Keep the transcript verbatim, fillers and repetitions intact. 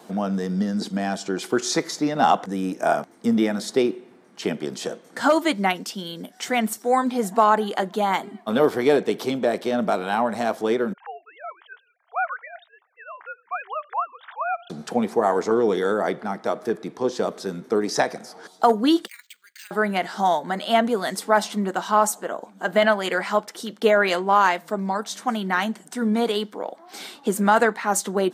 won the men's masters for sixty and up, the uh, Indiana State Championship. COVID nineteen transformed his body again. I'll never forget it. They came back in about an hour and a half later and told me I was just flabbergasted. You know, that my blood was flabbergasted. twenty-four hours earlier, I knocked out fifty push-ups in thirty seconds. A week after recovering at home, an ambulance rushed him to the hospital. A ventilator helped keep Gary alive from March twenty-ninth through mid-April. His mother passed away